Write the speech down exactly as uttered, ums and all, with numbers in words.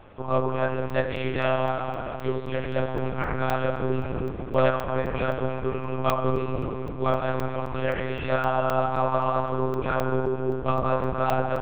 وهو الذي لا يصلح لكم أعمالكم ويغفر لكم ذنوبكم ومن يطع الله ورسوله فقد فاز